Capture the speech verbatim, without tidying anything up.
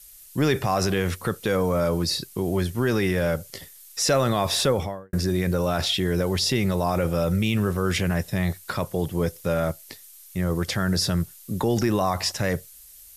really positive. Crypto uh, was was really uh, selling off so hard into the end of last year that we're seeing a lot of uh, mean reversion, I think, coupled with uh, you know return to some Goldilocks type